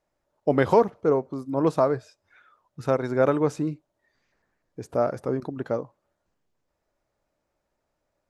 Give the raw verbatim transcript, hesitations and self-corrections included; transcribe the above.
O mejor, pero pues no lo sabes. O sea, arriesgar algo así está, está bien complicado.